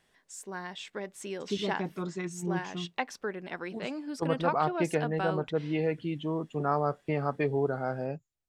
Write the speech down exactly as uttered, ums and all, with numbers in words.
slash Red Seal chef slash expert in everything, who's तो going to मतलब talk to आपके us कहने का about मतलब ये है कि जो चुनाव आपके यहाँ पे हो रहा है